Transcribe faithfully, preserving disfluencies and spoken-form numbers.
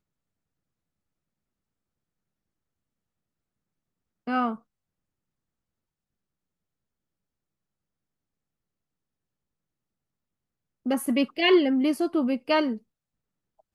اه. بس بيتكلم ليه؟ صوته بيتكلم.